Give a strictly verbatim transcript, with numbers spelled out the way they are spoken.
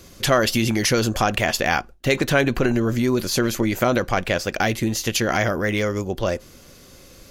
Guitarist using your chosen podcast app. Take the time to put in a review with a service where you found our podcast, like iTunes, Stitcher, iHeartRadio, or Google Play.